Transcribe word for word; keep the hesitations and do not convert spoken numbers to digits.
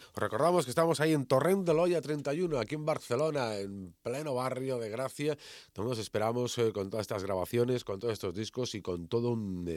Recordamos que estamos ahí en Torrent de l'Olla treinta y uno, aquí en Barcelona, en pleno barrio de Gracia, donde nos esperamos eh, con todas estas grabaciones, con todos estos discos y con todo un... Eh,